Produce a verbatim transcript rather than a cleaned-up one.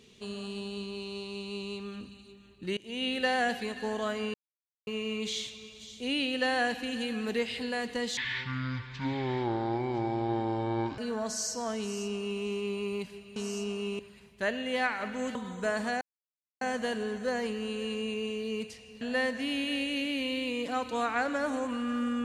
لإيلاف قريش إيلافهم رحلة الشتاء والصيف فليعبدوا رب هذا البيت الذي أطعمهم